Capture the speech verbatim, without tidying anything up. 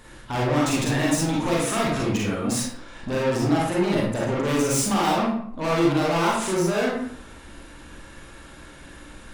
I want you to answer me quite frankly, Jones. There's nothing in it that would raise a smile, or even a laugh, is there?